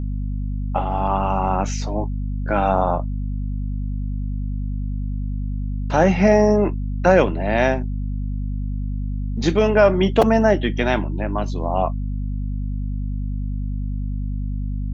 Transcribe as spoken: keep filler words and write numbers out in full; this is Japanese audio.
ああ、そっか。大変だよね。自分が認めないといけないもんね、まずは。